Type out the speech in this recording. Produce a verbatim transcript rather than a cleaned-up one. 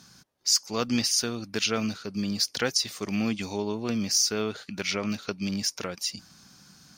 Склад місцевих державних адміністрацій формують голови місцевих державних адміністрацій.